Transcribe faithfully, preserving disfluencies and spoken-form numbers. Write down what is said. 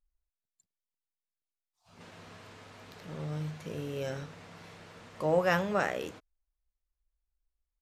Rồi thì uh, cố gắng vậy.